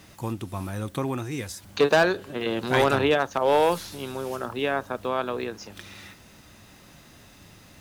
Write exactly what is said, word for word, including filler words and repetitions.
con Tupamare. Doctor, buenos días. ¿Qué tal? Eh, muy Ahí buenos estamos. días a vos y muy buenos días a toda la audiencia.